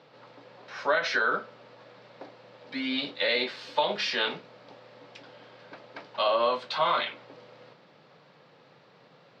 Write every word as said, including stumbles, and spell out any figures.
pressure be a function of time?